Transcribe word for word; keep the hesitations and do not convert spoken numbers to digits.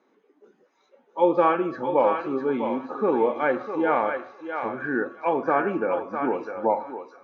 奥扎利城堡是位于克罗埃西亚城市奥扎利的一座城堡。